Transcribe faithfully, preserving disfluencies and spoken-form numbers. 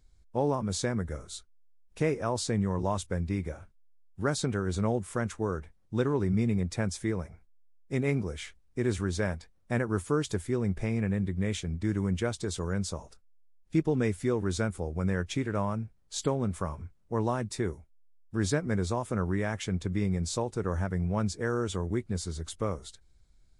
Hola mis amigos. Que el Señor los bendiga. Ressentir is an old French word, literally meaning intense feeling. In English, it is resent, and it refers to feeling pain and indignation due to injustice or insult. People may feel resentful when they are cheated on, stolen from, or lied to. Resentment is often a reaction to being insulted or having one's errors or weaknesses exposed.